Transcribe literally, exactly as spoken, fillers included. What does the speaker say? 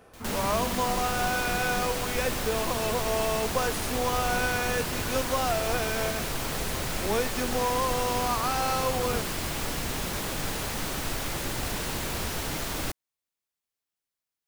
عمره ويا ثوب اسود قضى ودموعه